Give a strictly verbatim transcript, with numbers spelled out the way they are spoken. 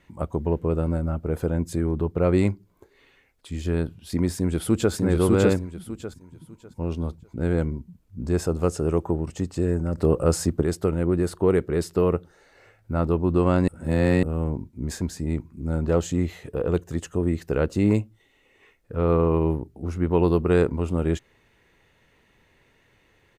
ako bolo povedané, na preferenciu dopravy. Čiže si myslím, že v súčasnej dobe, možno, neviem, desať dvadsať rokov určite, na to asi priestor nebude, skôr je priestor na dobudovanie, myslím si, ďalších električkových tratí. Už by bolo dobre možno riešiť